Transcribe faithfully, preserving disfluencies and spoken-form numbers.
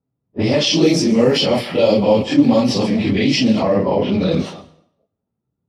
The hatchlings emerge after about two months of incubation and are about in length.